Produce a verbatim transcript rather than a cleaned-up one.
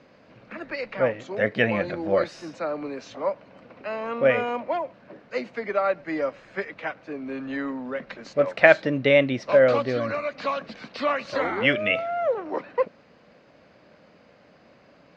Had a bit of counsel. Wait, they're getting a divorce. In time with this slot. And, Wait. Um, well, they figured I'd be a fitter captain than you reckless What's dogs. Captain Dandy Sparrow doing? Oh, mutiny.